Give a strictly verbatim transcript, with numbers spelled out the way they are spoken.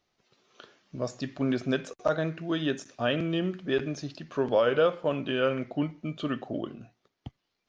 Was die Bundesnetzagentur jetzt einnimmt, werden sich die Provider von deren Kunden zurückholen.